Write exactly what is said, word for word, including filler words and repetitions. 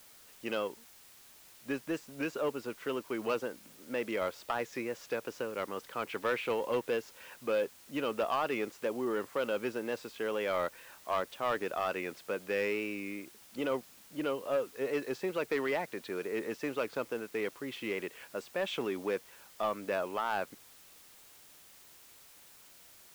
you know, this this this opus of Trilloquy wasn't maybe our spiciest episode, our most controversial opus, but you know, the audience that we were in front of isn't necessarily our our target audience, but they, you know, you know, uh, it, it seems like they reacted to it. it. It seems like something that they appreciated, especially with um, that live